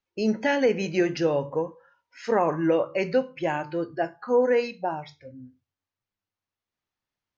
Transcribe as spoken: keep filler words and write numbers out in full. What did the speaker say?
In tale videogioco Frollo è doppiato da Corey Burton.